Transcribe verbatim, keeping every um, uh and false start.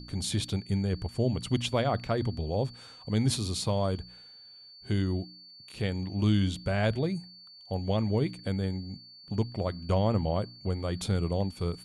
consistent in their performance, which they are capable of. I mean, this is a side who can lose badly on one week and then look like dynamite when they turn it on for